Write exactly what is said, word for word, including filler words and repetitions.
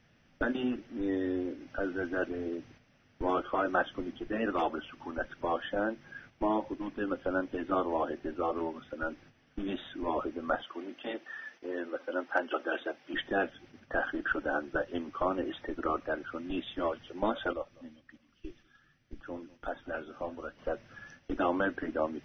ولی از نظر واحدهای مسکونی که غیر قابل سکونت باشند ما حدود مثلا هزار واحد هزار و مثلا بیست واحد مسکونی که مثلا پنجاه درصد بیشتر تخریب شدن و امکان استقرار درشون نیست یا که ما صلاح نمی‌بینیم که چون پس لرزه ها مرتب ادامه پیدا می‌کنه